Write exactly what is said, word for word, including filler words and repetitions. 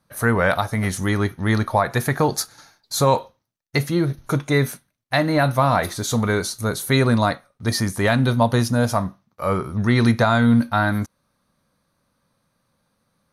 through it, I think is really, really quite difficult. So if you could give any advice to somebody that's, that's feeling like this is the end of my business, I'm uh, really down, and